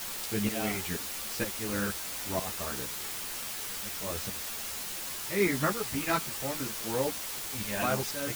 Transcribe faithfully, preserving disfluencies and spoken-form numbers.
The New yeah. Ager, secular rock artist. Makes a lot of sense. Hey, remember be not conformed to this world? Yeah. The Bible says.